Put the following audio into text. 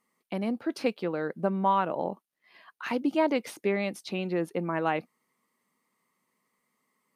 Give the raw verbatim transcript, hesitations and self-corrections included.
and in particular, the model, I began to experience changes in my life